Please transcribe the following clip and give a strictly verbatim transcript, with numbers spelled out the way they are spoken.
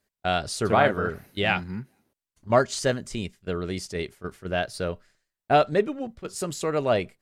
Uh, Survivor, Survivor. yeah, mm-hmm. March seventeenth, the release date for for that. So uh, maybe we'll put some sort of like